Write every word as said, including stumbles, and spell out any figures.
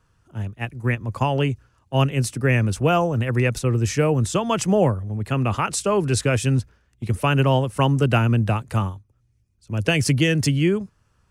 I'm at Grant McCauley on Instagram as well, and every episode of the show and so much more. When we come to hot stove discussions, you can find it all at from the diamond dot com. So my thanks again to you.